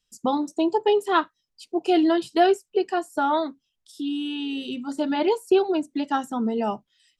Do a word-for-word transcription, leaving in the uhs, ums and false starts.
bons, tenta pensar, tipo, que ele não te deu explicação que e você merecia uma explicação melhor.